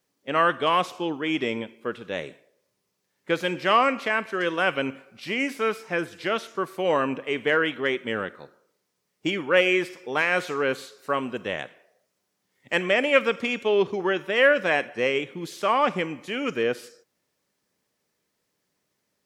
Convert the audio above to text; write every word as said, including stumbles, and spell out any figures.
in our gospel reading for today. Because in John chapter eleven, Jesus has just performed a very great miracle. He raised Lazarus from the dead. And many of the people who were there that day who saw him do this